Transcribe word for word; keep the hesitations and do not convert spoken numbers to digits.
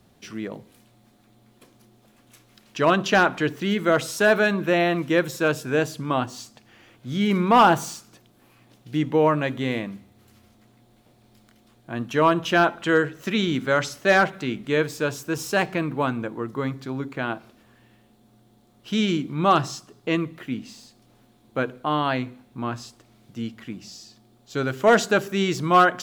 is real. John chapter three verse seven then gives us this must. Ye must be born again. And John chapter three verse thirty gives us the second one that we're going to look at. He must increase, but I must decrease. So the first of these marks